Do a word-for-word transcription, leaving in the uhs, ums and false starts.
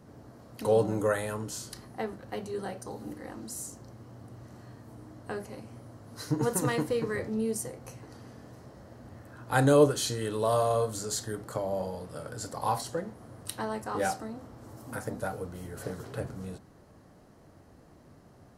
Golden mm. Grahams. I, I do like Golden Grahams. Okay. What's my favorite music? I know that she loves this group called, uh, is it The Offspring? I like Offspring. Yeah. I think that would be your favorite type of music.